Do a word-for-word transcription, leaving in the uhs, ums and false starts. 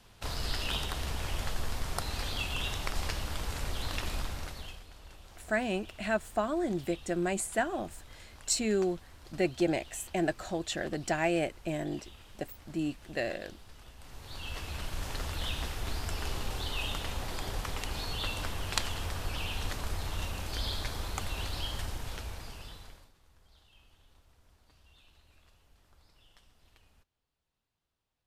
Frank, have fallen victim myself to the gimmicks and the culture, the diet and the the the